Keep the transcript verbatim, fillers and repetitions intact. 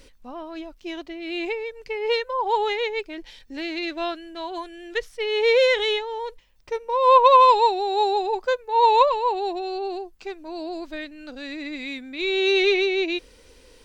ויקיר דם כמו עגל, לבנון וסיריון, כמו, כמו, כמו בן רמי.